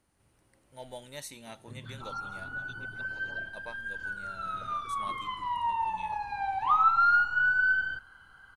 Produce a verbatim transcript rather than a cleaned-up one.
ngomongnya sih ngakunya dia nggak punya apa nggak punya semangat hidup, nggak punya